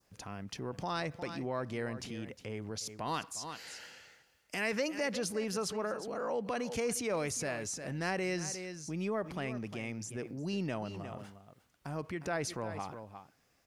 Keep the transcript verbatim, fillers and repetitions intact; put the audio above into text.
time to reply, but you are guaranteed a response. And I think that just leaves us what our, what our old buddy Casey always says, and that is, when you are playing the games that we know and love, I hope your dice roll hot.